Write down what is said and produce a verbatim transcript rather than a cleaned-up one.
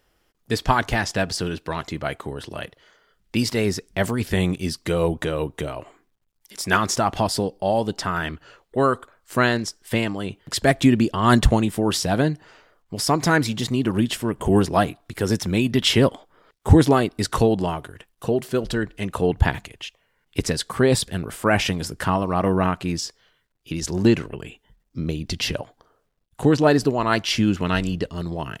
This podcast episode is brought to you by Coors Light. These days, everything is go, go, go. It's nonstop hustle all the time. Work, friends, family, expect you to be on twenty-four seven? Well, sometimes you just need to reach for a Coors Light because it's made to chill. Coors Light is cold lagered, cold filtered, and cold packaged. It's as crisp and refreshing as the Colorado Rockies. It is literally made to chill. Coors Light is the one I choose when I need to unwind.